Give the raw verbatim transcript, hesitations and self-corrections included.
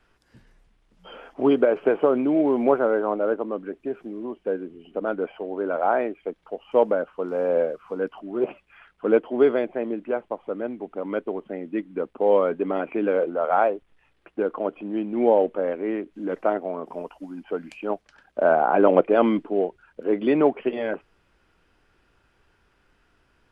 Oui, ben c'était ça. Nous, moi, j'avais, on avait comme objectif, nous, c'était justement de sauver le rail. Fait que pour ça, ben, fallait, fallait trouver, fallait trouver vingt-cinq mille dollars par semaine pour permettre au syndic de pas démanteler le, le rail, puis de continuer, nous, à opérer le temps qu'on, qu'on trouve une solution euh, à long terme pour régler nos créances.